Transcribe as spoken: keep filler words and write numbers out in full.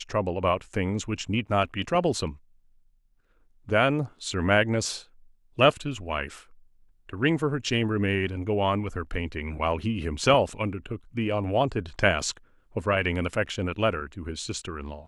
trouble about things which need not be troublesome. Then Sir Magnus left his wife to ring for her chambermaid and go on with her painting, while he himself undertook the unwonted task of writing an affectionate letter to his sister-in-law.